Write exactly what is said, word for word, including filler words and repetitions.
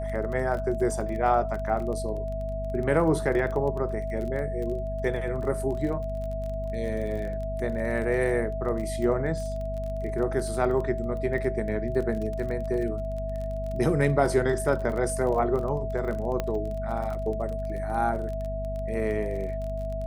protegerme antes de salir a atacarlos, o primero buscaría cómo protegerme, eh, tener un refugio, eh, tener eh, provisiones, que creo que eso es algo que uno tiene que tener independientemente de, un, de una invasión extraterrestre o algo, ¿no? Un terremoto, una bomba nuclear, eh,